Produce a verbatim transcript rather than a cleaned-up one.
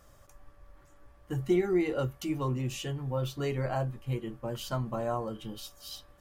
The theory of devolution was later advocated by some biologists.